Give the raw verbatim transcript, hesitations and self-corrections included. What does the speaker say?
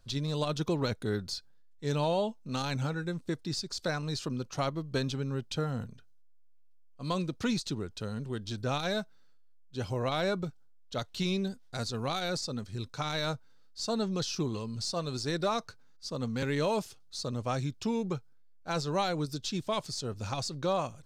genealogical records. In all, nine hundred fifty-six families from the tribe of Benjamin returned. Among the priests who returned were Jedaiah, Jehoriab, Jachin, Azariah, son of Hilkiah, son of Meshullam, son of Zadok, son of Merioth, son of Ahitub. Azariah was the chief officer of the house of God.